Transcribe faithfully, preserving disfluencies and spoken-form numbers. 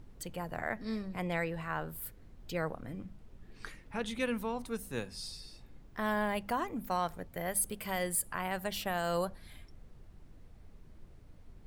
together. Mm. And there you have Dear Woman. How'd you get involved with this? Uh, I got involved with this because I have a show